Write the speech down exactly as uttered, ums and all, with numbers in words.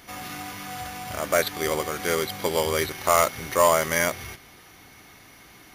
Uh, basically all I've got to do is pull all these apart and dry them out.